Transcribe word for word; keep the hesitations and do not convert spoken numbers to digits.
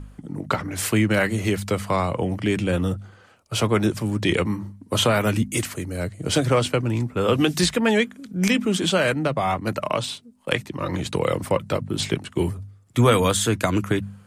nogle gamle frimærkehæfter fra onkel et eller andet, og så går jeg ned for at vurdere dem, og så er der lige et frimærke. Og så kan det også være med en plade. Men det skal man jo ikke... Lige pludselig så er den der bare, men der er også rigtig mange historier om folk, der er blevet slemt skuffet. Du er jo også uh, gammel crate